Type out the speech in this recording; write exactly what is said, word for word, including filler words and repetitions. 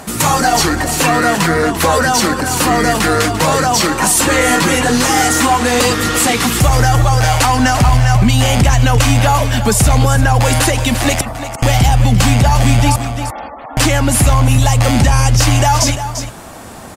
Photo, photo, photo, photo, photo. I swear it'll last longer if you take a photo. Oh no, me ain't got no ego, but someone always taking flicks wherever we go. These cameras on me like I'm Don Cheeto.